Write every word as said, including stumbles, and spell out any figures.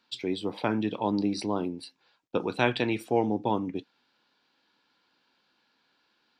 monasteries were founded on these lines, but without any formal bond between